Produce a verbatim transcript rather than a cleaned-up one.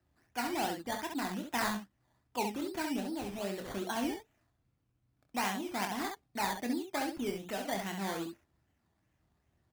có lợi cho cách mạng nước ta. Cũng chính trong những ngày hè lịch sử ấy, Đảng và Bác đã tính tới chuyện trở về Hà Nội.